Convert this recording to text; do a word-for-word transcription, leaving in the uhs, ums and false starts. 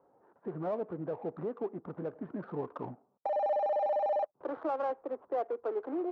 Сигналы про недоход лекарств и профилактичных сродков. Пришла врач тридцать пятой поликлиники.